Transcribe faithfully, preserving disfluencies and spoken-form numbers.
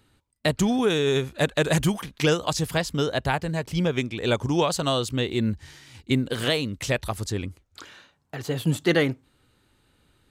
Er du, øh, er, er, er du glad og tilfreds med, at der er den her klimavinkel, eller kunne du også have noget med en, en ren klatrefortælling? Altså, jeg synes, det der